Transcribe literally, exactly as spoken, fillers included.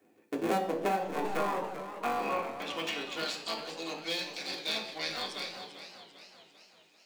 It's not professional song. I just want you to dress up a little bit, and at that point I was like,